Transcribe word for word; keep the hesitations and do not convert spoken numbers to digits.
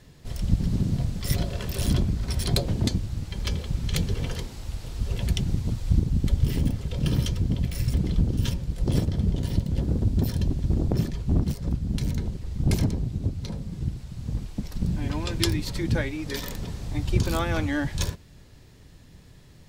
Too tight either, and keep an eye on your